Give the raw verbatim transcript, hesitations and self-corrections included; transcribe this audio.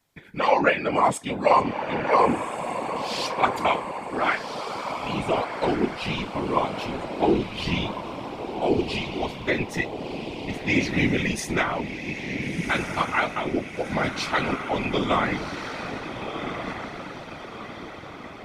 Now random ask you wrong, wrong. Shut up, right? These are O G Huaraches. O G. O G authentic. If these re-release now, and I, I, I will put my channel on the line.